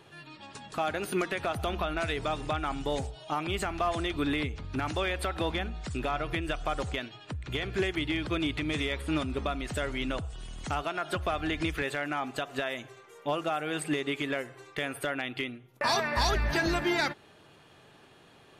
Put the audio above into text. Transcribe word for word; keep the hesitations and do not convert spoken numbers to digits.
Kadang semete custom kalna rebak ba nambo. Angi samba oni guli. Nambo headshot gogen. Garokin jakpa doken. Gameplay video ko nitime reaction on gaba Mister Vino. Agan apjok public ni fresher na amchak jaye. All Garwell's Lady Killer ten star nineteen. Out out chal nabi.